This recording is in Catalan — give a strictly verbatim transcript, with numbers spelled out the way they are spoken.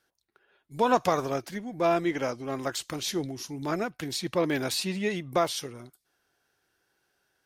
Bona part de la tribu va emigrar durant l'expansió musulmana principalment a Síria i Bàssora.